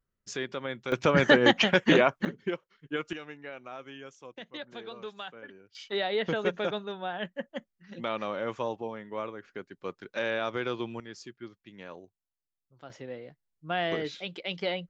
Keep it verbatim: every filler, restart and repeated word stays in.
Sim, também, também tem aqui. yeah. eu, eu tinha-me enganado e ia só tipo, a para Gondomar. E aí ia ali para Gondomar. Não, não, é o Valbom em Guarda que fica tipo a... É à beira do município de Pinhel. Não faço ideia. Mas em que, em, que, em,